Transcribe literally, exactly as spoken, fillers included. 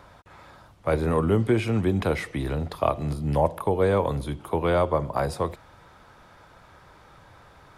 Bei den Olympischen Winterspielen traten Nordkorea und Südkorea beim Eishockey